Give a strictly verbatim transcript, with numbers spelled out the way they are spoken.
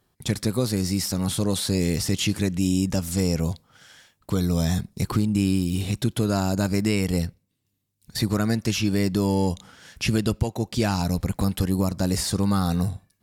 Certe cose esistono solo se, se ci credi davvero, quello è, e quindi è tutto da, da vedere. Sicuramente ci vedo, ci vedo poco chiaro per quanto riguarda l'essere umano,